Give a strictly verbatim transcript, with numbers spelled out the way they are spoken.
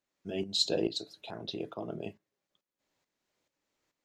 Mainstays of the county economy.